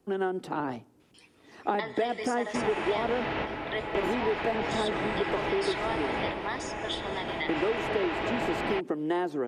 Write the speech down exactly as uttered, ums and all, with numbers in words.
and untie. I baptize you with water, but he will baptize you with the Holy Spirit. In those days, Jesus came from Nazareth.